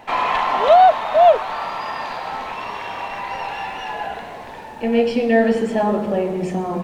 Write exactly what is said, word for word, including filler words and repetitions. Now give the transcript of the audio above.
It makes you nervous as hell to play a new song.